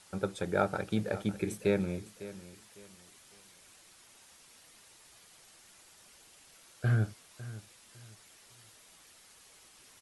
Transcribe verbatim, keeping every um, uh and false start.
انت بتشجعها فاكيد اكيد كريستيانو يعني.